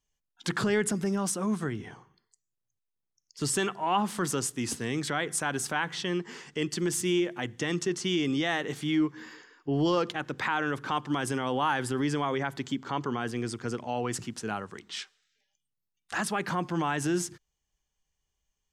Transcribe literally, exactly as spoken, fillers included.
declared something else over you. So sin offers us these things, right? Satisfaction, intimacy, identity, and yet if you look at the pattern of compromise in our lives, the reason why we have to keep compromising is because it always keeps it out of reach. That's why compromises